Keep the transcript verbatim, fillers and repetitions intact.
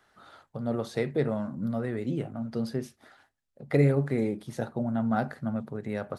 o no lo sé, pero no debería, ¿no? Entonces, creo que quizás con una Mac no me podría pasar.